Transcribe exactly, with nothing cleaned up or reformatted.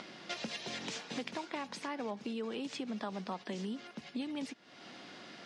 នៅក្នុងការផ្សាយរបស់ វី អូ เอ ជាបន្តបន្ទាប់ទៅនេះយើងមាន